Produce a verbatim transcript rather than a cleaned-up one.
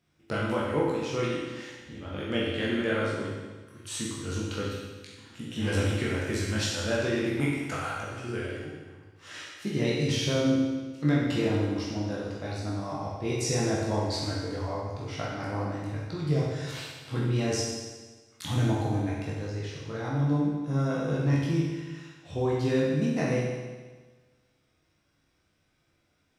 Ben vagyok, és hogy nyilván, hogy megyek előre, az úgy, úgy szűkül az út, hogy ki, ki az, aki következő mester lehet, hogy eddig mit találtam, és az olyan jó. Figyelj, és um, nem kérem, hogy most mondd el öt percben a, a pé cé-en, mert valószínűleg, hogy a hallgatóság már valamennyire tudja, hogy mi ez, hanem akkor majd megkérdezés, akkor elmondom uh, neki, hogy minden egy